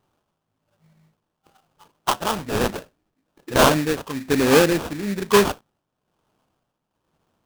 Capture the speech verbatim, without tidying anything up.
Grandes contenedores cilíndricos